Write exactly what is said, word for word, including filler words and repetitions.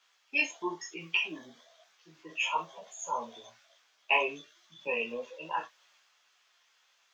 His books include "Keep the Trumpet Sounding" and "Bernard and Others".